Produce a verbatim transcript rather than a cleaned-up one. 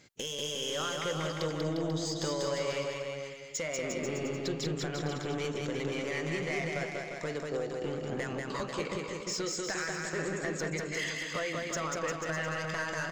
e ho anche molto gusto e cioè tutti mi fanno complimenti per le mie grandi idee, poi dopo abbiamo anche sostanza, nel senso che poi insomma per fare una casa